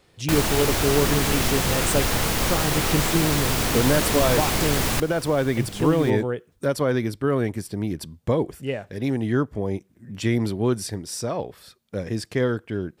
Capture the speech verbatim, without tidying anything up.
geopolitical organization that's like trying to consume and, and that's why locked in. But that's why I think it's brilliant. Over it. That's why I think it's brilliant, because to me it's both. Yeah. And even to your point, James Woods himself, uh, his character